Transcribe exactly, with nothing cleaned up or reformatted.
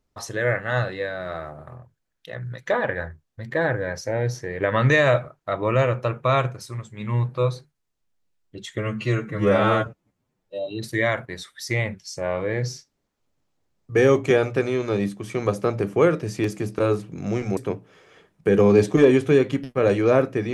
a celebrar nada, ya, ya me carga, me carga, ¿sabes? Eh, la mandé a, a volar a tal parte hace unos minutos, de hecho que no quiero que me Ya haga, ya estoy harto, es suficiente, ¿sabes? veo que han tenido una discusión bastante fuerte, si es que estás muy molesto, pero descuida, yo estoy aquí para ayudarte.